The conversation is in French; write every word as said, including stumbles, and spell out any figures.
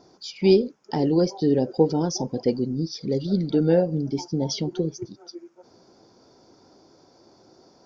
Située à l'ouest de la province en Patagonie, la ville demeure une destination touristique.